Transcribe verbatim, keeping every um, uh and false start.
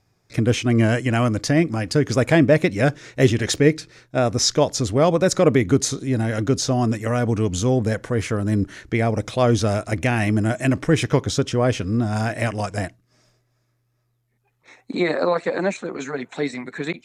conditioning, uh, you know, in the tank, mate, too, because they came back at you, as you'd expect, uh, the Scots as well. But that's got to be a good, you know, a good sign that you're able to absorb that pressure and then be able to close a, a game in a, in a pressure cooker situation uh, out like that. Yeah, like initially it was really pleasing because each